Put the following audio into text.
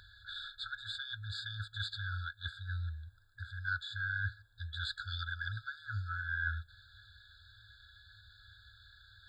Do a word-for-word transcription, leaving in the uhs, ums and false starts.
So would you say it'd be safe just to, if you if you're not sure, and just call it in anyway, or?